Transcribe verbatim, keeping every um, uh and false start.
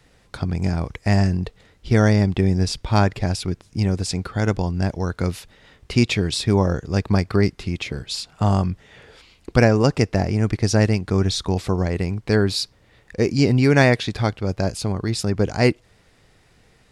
coming out. And here I am doing this podcast with, you know, this incredible network of teachers who are like my great teachers. Um, but I look at that, you know, because I didn't go to school for writing. There's, and you and I actually talked about that somewhat recently, but I,